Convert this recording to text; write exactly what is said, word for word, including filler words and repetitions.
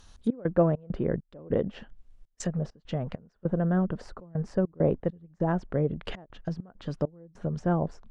"You are going into your dotage," said Missus Jenkins, with an amount of scorn so great that it exasperated Ketch as much as the words themselves.